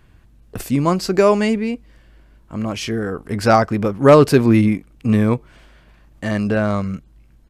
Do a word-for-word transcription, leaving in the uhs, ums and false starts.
a few months ago, maybe. I'm not sure exactly, but relatively new. And um,